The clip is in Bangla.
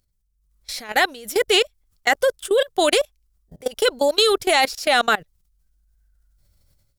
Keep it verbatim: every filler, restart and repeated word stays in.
সারা মেঝেতে এত চুল পড়ে দেখে বমি উঠে আসছে আমার!